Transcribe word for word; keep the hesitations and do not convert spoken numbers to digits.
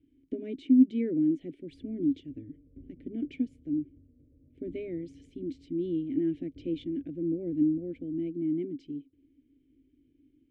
Though my two dear ones had forsworn each other, I could not trust them, for theirs seemed to me an affectation of a more than mortal magnanimity.